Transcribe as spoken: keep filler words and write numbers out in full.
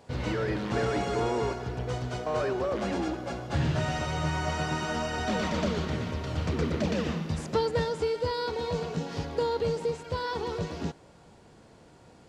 You're a very good. I love you. Spoznal si dámu, kto by si stál.